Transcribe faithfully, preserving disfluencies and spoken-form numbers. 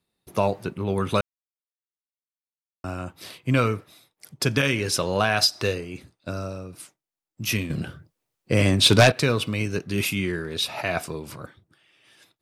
thought that the Lord's let. Uh, you know, today is the last day of June. And so that tells me that this year is half over.